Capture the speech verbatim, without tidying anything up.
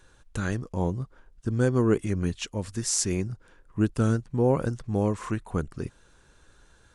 Time on, the memory image of this scene returned more and more frequently.